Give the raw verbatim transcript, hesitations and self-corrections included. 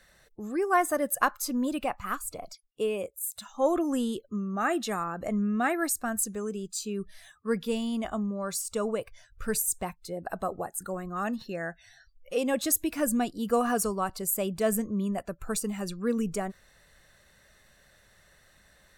realize that it's up to me to get past it. It's totally my job and my responsibility to regain a more stoic perspective about what's going on here. You know, just because my ego has a lot to say doesn't mean that the person has really done